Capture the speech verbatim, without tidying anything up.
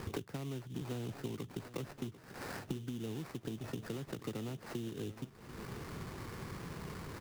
spotykamy, zbliżają się uroczystości jubileuszu pięćdziesięciolecia koronacji